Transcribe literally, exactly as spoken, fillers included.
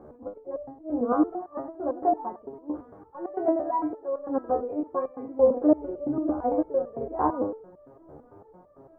ಹನ್ನೊಂದು ನಲವತ್ತೈದು ಪಾಯಿಂಟ್ ಮೂರು ಐವತ್ತು